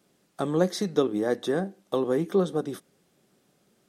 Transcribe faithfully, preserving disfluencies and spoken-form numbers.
Amb l'èxit del viatge, el vehicle es va difondre.